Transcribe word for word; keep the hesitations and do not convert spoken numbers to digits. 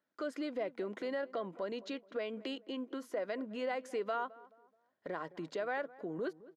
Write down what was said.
कसली vacuum cleaner कंपनीची twenty into seven गिरायक सेवा? रातीच्या वेळार कोणूच